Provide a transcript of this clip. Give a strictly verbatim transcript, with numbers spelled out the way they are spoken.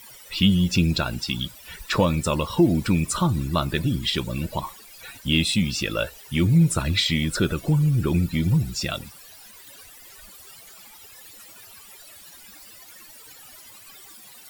披荆斩棘，创造了厚重灿烂的历史文化，也续写了永载史册的光荣与梦想。